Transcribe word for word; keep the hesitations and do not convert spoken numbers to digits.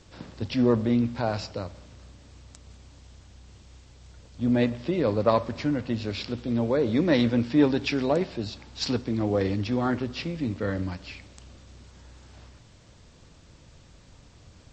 that you are being passed up. You may feel that opportunities are slipping away. You may even feel that your life is slipping away and you aren't achieving very much.